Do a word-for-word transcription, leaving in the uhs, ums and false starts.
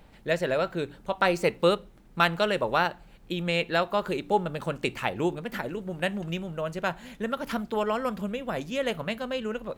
แล้วเสร็จแล้วก็คือพอไปเสร็จปุ๊บมันก็เลยบอกว่าอีเมลแล้วก็คืออีปุ้มมันเป็นคนติดถ่ายรูปมันไม่ถ่ายรูปมุมนั้นมุมนี้มุมโน้นใช่ป่ะแล้วมันก็ทำตัวร้อนรนทนไม่ไหวเยี่ยอะไรของแม่งก็ไม่รู้แล้วก็แบบ